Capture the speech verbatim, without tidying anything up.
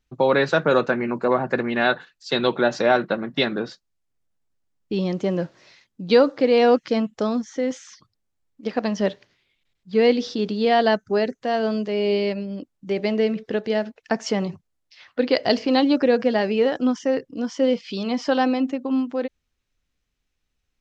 pobreza, pero también nunca vas a terminar siendo clase alta, ¿me entiendes? Sí, entiendo. Yo creo que entonces, deja pensar, yo elegiría la puerta donde mm, depende de mis propias acciones. Porque al final yo creo que la vida no se, no se define solamente como por